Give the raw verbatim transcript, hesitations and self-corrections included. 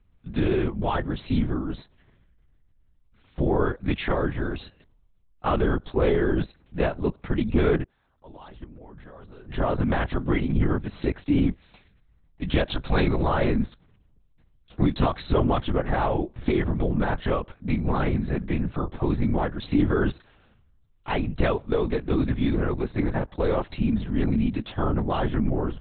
the wide receivers for the Chargers. Other players that look pretty good. Elijah Moore draws a, draws a matchup rating here of a sixty. The Jets are playing the Lions. We've talked so much about how favorable matchup the Lions have been for opposing wide receivers. I doubt, though, that those of you that are listening that have playoff teams really need to turn Elijah Moore's